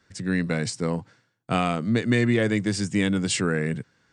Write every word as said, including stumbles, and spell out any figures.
to Green Bay still. Uh, m- maybe I think this is the end of the charade.